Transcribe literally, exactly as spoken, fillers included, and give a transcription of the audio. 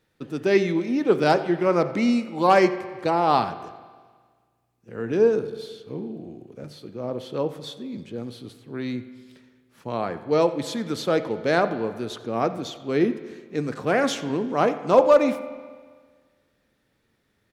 But the day you eat of that, you're going to be like God. There it is. Oh, that's the God of self-esteem. Genesis three five. Well, we see the psychobabble of this God displayed in the classroom, right? Nobody